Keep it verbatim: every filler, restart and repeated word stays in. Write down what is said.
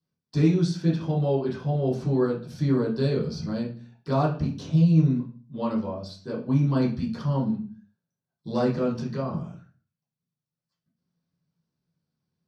Deus fit homo et homo fere Deus, right? God became one of us that we might become like unto God.